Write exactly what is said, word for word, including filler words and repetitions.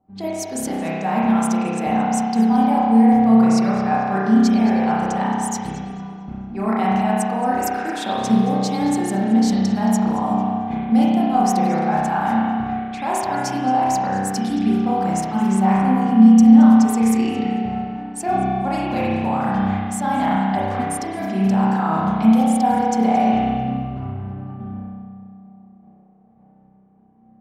Check specific diagnostic exams to find out where to focus your prep for each area of the test. Your MCAT score is crucial to your chances of admission to med school. Make the most of your prep time. Trust our team of experts to keep you focused on exactly what you need to know to succeed. So, what are you waiting for? Sign up at Princeton Review dot com and get started today.